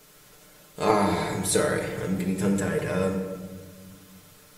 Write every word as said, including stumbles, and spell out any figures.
Ah, I'm sorry. I'm getting tongue-tied. Uh,